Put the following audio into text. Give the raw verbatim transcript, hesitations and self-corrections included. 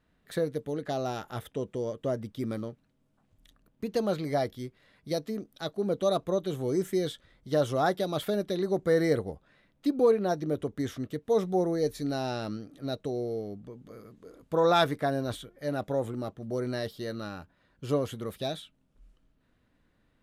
ξέρετε πολύ καλά αυτό το, το αντικείμενο. Πείτε μας λιγάκι, γιατί ακούμε τώρα πρώτες βοήθειες για ζωάκια, μας φαίνεται λίγο περίεργο. Τι μπορεί να αντιμετωπίσουν και πώς μπορεί έτσι να, να το προλάβει κανένας ένα πρόβλημα που μπορεί να έχει ένα ζώο συντροφιάς?